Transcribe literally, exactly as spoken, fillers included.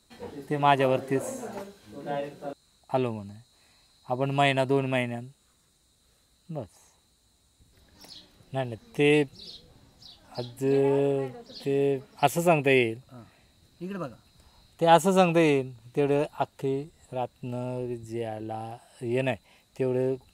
ते माझ्यावरतीच आलो म्हणे. आपण महिना दोन महिन्यात बस नाही नाही ते आज ते असं सांगता येईल. इकडे बघा ते असं सांगता येईल तेवढं अख्खी रातनं ज्याला हे नाही तेवढं